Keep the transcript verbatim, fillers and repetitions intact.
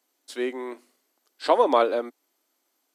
Deswegen schauen wir mal. Ähm,